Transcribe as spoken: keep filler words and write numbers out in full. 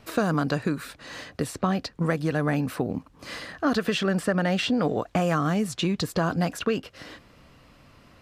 firm under hoof, despite regular rainfall. Artificial insemination, or A I, is due to start next week.